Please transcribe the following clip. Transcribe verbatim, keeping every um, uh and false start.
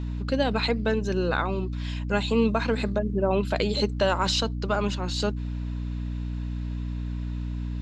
وكده باحب أنزل أعوم، رايحين البحر باحب أنزل أعوم في أي حتة، على الشط بقى مش على الشط.